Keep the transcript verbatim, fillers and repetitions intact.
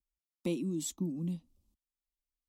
Bagudskuende